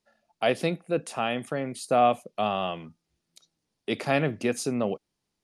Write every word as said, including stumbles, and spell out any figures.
I think the time frame stuff, um, it kind of gets in the w